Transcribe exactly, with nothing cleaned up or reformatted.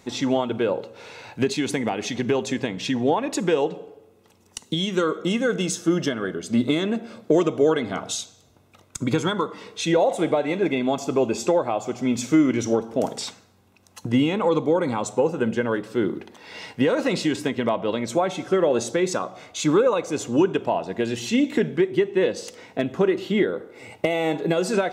that she wanted to build, that she was thinking about if she could build two things. She wanted to build either, either of these food generators, the inn or the boarding house. Because remember, she ultimately, by the end of the game, wants to build this storehouse, which means food is worth points. The inn or the boarding house, both of them generate food. The other thing she was thinking about building, it's why she cleared all this space out. She really likes this wood deposit, because if she could get this and put it here, and now this is actually